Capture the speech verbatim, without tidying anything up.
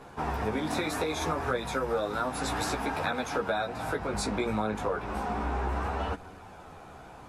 The military station operator will announce a specific amateur band frequency being monitored.